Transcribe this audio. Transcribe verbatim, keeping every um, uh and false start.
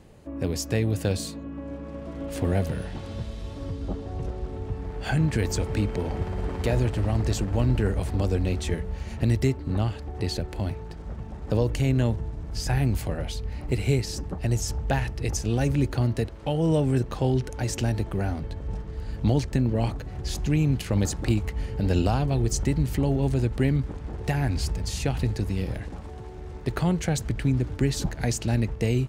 that would stay with us forever. Hundreds of people gathered around this wonder of Mother Nature, and it did not disappoint. The volcano sang for us. It hissed and it spat its lively content all over the cold Icelandic ground. Molten rock streamed from its peak, and the lava, which didn't flow over the brim, danced and shot into the air. The contrast between the brisk Icelandic day